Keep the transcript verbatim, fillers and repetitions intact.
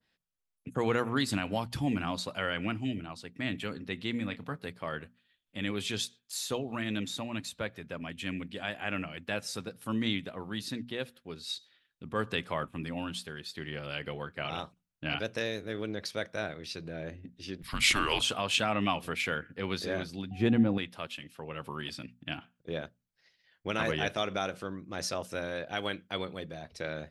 for whatever reason, I walked home and I was, or I went home and I was like, man, Joe, they gave me like a birthday card, and it was just so random, so unexpected that my gym would get, I, I don't know. That's so that for me, a recent gift was the birthday card from the Orange Theory studio that I go work out wow. at. Yeah. I bet they, they wouldn't expect that. We should, uh, you should for sure. I'll, I'll shout them out for sure. It was, yeah. it was legitimately touching for whatever reason. Yeah. Yeah. When I, I thought about it for myself, uh, I went, I went way back to